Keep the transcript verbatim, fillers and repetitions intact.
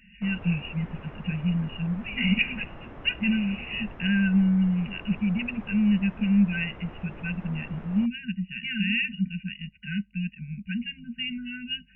Ja, oh, jetzt ist das Italienische. Genau. Ähm, auf die Idee bin ich dann gekommen, weil ich vor zwei Wochen ja in Rom war, hatte ich ja erzählt, und Raphaels Grab dort im Pantheon gesehen habe.